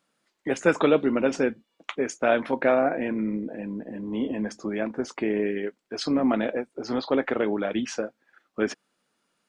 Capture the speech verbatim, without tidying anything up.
Esta escuela primaria se está enfocada en, en- en ni- en estudiantes que es una manera, es una escuela que regulariza, o